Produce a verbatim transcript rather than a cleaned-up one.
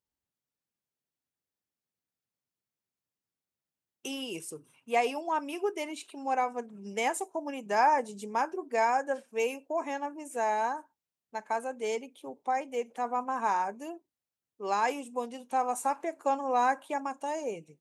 Isso. E aí um amigo deles que morava nessa comunidade, de madrugada, veio correndo avisar na casa dele que o pai dele estava amarrado lá e os bandidos estavam sapecando lá que ia matar ele.